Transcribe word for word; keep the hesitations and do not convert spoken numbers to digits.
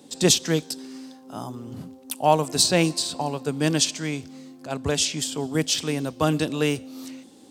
district, um, all of the saints, all of the ministry. God bless you so richly and abundantly.